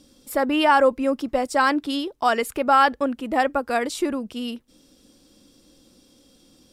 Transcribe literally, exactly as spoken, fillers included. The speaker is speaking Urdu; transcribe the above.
سبھی آروپیوں کی پہچان کی اور اس کے بعد ان کی دھر پکڑ شروع کی۔